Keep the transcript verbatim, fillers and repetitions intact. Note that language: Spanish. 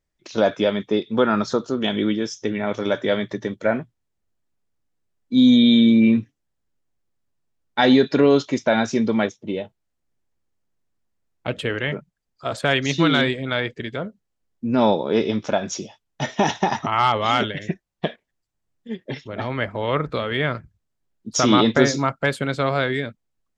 relativamente, bueno, nosotros, mi amigo y yo terminamos relativamente temprano. Y hay otros que están haciendo maestría. Ah, chévere. O sea, ahí mismo en la, di- Sí, en la distrital. no, e- en Francia. Ah, vale. Bueno, mejor todavía. O sea, Sí, más, pe- entonces, más peso en esa hoja de vida.